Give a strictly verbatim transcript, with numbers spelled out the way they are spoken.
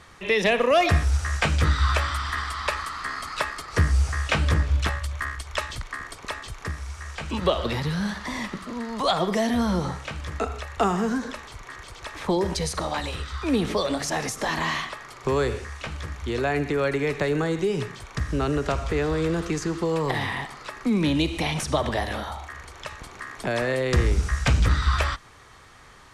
పెట్టేశాడు రోయ్. బాబుగారు బాబుగారు ఫోన్ చేసుకోవాలి. మీ ఫోన్ ఒకసారి ఇస్తారా? ఓయ్ ఎలాంటి వాడిగే టైం అయింది. నన్ను తప్పేమైనా తీసుకుపో. మెనీ థ్యాంక్స్ బాబుగారు.